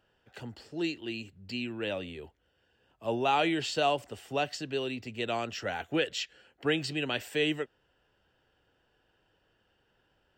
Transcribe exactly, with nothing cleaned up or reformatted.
completely derail you. Allow yourself the flexibility to get on track, which brings me to my favorite